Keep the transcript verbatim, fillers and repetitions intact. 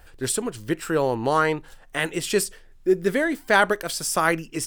There's so much vitriol online, and it's just the, the very fabric of society is